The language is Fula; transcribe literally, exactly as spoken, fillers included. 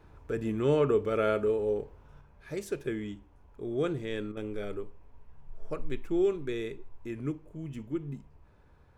ɓadinoɗo baraɗo o hayso tawi won hen nangaɗo hoɗɓe toon ɓe e nokkuji goɗɗi